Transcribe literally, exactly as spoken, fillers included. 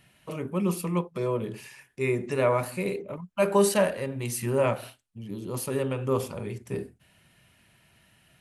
Los recuerdos son los peores. Eh, trabajé una cosa en mi ciudad. Yo, yo soy de Mendoza, ¿viste?